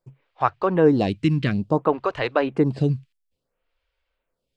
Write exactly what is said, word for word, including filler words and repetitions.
hoặc có nơi lại tin rằng Tô Công có thể bay trên không.